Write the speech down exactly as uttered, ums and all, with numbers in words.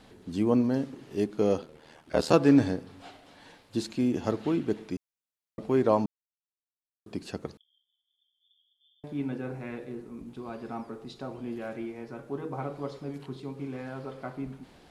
जीवन में एक ऐसा दिन है जिसकी हर कोई व्यक्ति, हर कोई राम प्रतीक्षा करता की नज़र है जो आज राम प्रतिष्ठा होने जा रही है सर। पूरे भारतवर्ष में भी खुशियों की लहर है सर। काफ़ी